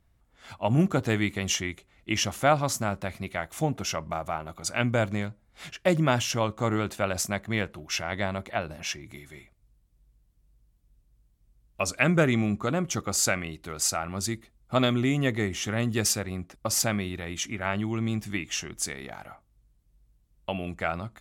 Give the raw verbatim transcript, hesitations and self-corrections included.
A munkatevékenység és a felhasznált technikák fontosabbá válnak az embernél, és egymással karöltve lesznek méltóságának ellenségévé. Az emberi munka nem csak a személytől származik, hanem lényege és rendje szerint a személyre is irányul, mint végső céljára. A munkának,